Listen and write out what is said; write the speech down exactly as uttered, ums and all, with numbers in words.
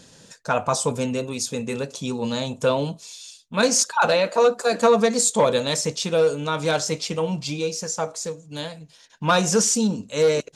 Cara, passou vendendo isso, vendendo aquilo, né? Então, mas, cara, é aquela, aquela velha história, né? Você tira, na viagem você tira um dia e você sabe que você, né? Mas assim.